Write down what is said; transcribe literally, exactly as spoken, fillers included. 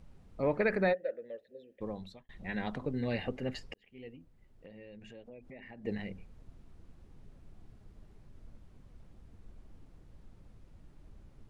هو كده كده هيبدأ بمارتينيز وترام، صح؟ يعني اعتقد ان هو هيحط نفس التشكيلة دي. آه، مش هيغير فيها حد نهائي.